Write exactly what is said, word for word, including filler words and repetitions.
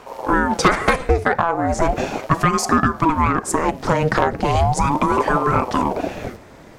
room time for hours, and a friend of mine opening right outside playing card games and in her work, and